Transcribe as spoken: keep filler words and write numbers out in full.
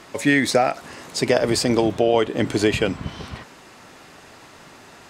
I've used that to get every single board in position.